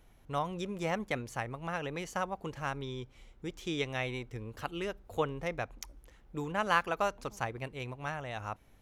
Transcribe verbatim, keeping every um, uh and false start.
น้องยิ้มแย้มแจ่มใสมากๆเลยไม่ทราบว่าคุณทามีวิธียังไงถึงคัดเลือกคนให้แบบดูน่ารักแล้วก็สดใสเป็นกันเองมากๆเลยอะครับ